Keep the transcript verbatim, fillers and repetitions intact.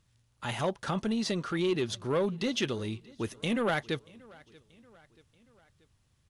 I help companies and creatives grow digitally with interactive